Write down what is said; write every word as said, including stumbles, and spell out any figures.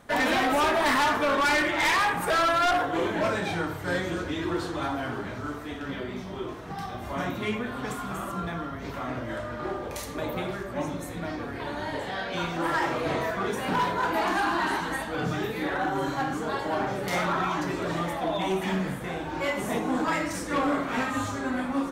Because I want to have the right answer! What is your favorite Christmas memory? My favorite Christmas memory. My favorite Christmas memory is the first time with my parents, and we did the most amazing thing. It's quite a story.